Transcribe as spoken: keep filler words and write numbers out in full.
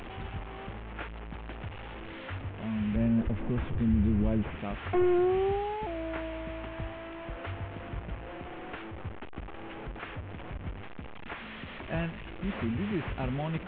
And then of course you can do wild stuff. And you see, this is harmonic